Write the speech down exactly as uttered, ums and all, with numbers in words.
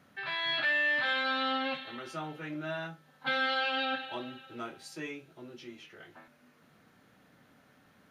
I'm resolving there on the note C on the G string.